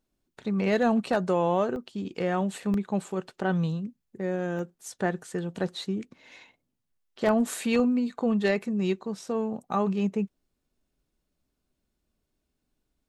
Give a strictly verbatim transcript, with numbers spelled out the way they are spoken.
Primeiro, é um que adoro, que é um filme conforto pra mim. é, espero que seja pra ti. Que é um filme com Jack Nicholson. Alguém tem